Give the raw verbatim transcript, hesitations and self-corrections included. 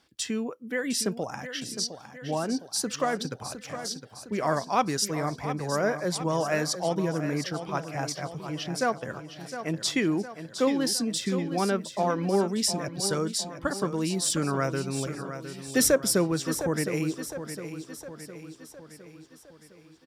two very simple actions. One, subscribe to the podcast. We are obviously on Pandora as well as all the other major podcast applications out there. And two, go listen to one of our more recent episodes, preferably sooner rather than later. This episode was recorded a